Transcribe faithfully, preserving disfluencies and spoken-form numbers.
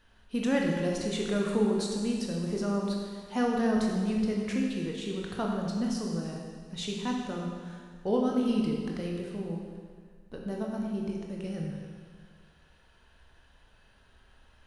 He dreaded lest he should go forwards to meet her with his arms held out in mute entreaty that she would come and nestle there, as she had done, all unheeded the day before, but never unheeded again.